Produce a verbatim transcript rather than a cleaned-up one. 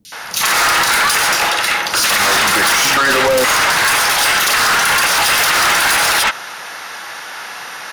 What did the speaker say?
Straight away.